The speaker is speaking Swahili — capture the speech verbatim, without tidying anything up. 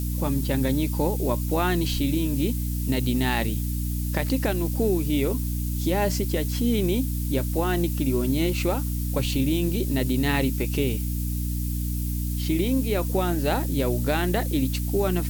kwa mchanganyiko wa pwani, shilingi na dinari. Katika nukuu hiyo, kiasi cha chini ya pwani kilionyeshwa kwa shilingi na dinari pekee. Shilingi ya kwanza ya Uganda ilichukua